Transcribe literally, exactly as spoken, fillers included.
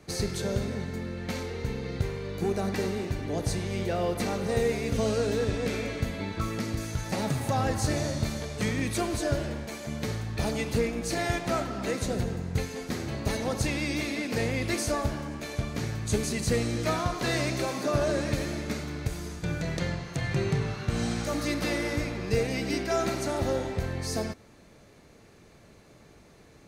識趣，孤單的我只有嘆唏噓。搭快車雨中追，但願停車跟你追。但我知你的心盡是情感的禁區。今天的你已跟他去。